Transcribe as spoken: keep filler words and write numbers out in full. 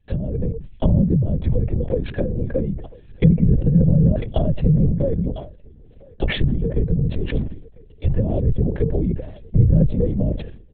ചാവിനെ ആദ്യമായി വരയ്ക്കുന്ന പരിഷ്കാരങ്ങൾക്കായി എനിക്ക് രസകരമായ ആശയങ്ങളുണ്ടായിരുന്നു. പക്ഷെ കേട്ടതിനു ശേഷം എന്റെ ആരോഗ്യമൊക്കെ പോയി നിരാശയായി മാറ്റി.